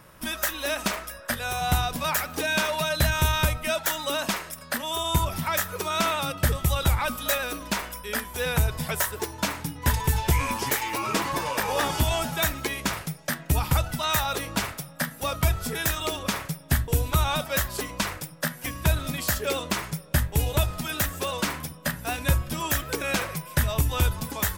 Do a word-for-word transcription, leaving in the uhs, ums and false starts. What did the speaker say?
مثله لا بعده ولا قبله، روحك ما تظل عدله إذا تحسه. ومو ذنبي واحد طاري وبتشي الروح وما بتشي، قتلني الشوق ورب الفوق أنا بدونك أظل فخر.